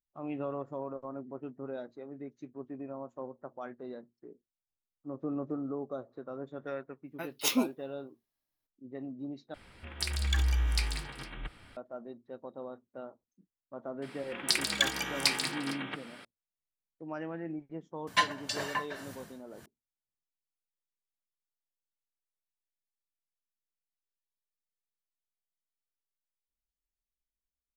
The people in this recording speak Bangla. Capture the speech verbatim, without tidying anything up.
আমি ধরো শহরে অনেক বছর ধরে আছি, আমি দেখছি প্রতিদিন আমার শহরটা পাল্টে যাচ্ছে। নতুন নতুন লোক আসছে, তাদের সাথে হয়তো কিছু ক্ষেত্রে আচ্ছা। কালচারাল জিনিসটা, বা তাদের যা কথাবার্তা বা তাদের যা অ্যাটিটিউড তার সাথে আমার খুবই মিলছে না। তো মাঝে মাঝে নিজের শহরটা নিজের জায়গাটাই অনেক অচেনা লাগে।